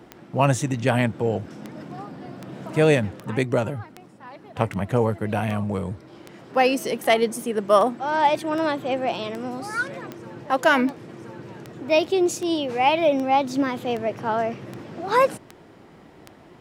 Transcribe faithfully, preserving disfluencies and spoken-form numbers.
Want to see the giant bull. Killian, the big brother. Talk to my coworker, Diane Wu. Why are you so excited to see the bull? Uh, it's one of my favorite animals. How come? They can see red, and red's my favorite color. What?